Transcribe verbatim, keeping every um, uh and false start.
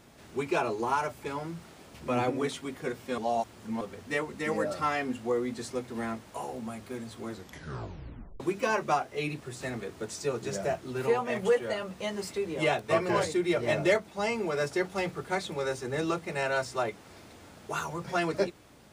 We got a lot of film, but mm-hmm. I wish we could have filmed all of it. There, there yeah. were times where we just looked around, oh my goodness, where's the camera? We got about eighty percent of it, but still, just yeah. that little Filming extra. with them in the studio. Yeah, them okay. in the studio. Yeah. And they're playing with us, they're playing percussion with us, and they're looking at us like, wow, we're playing with